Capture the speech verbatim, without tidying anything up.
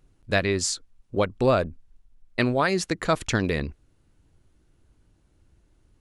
That is, what blood? And why is the cuff turned in?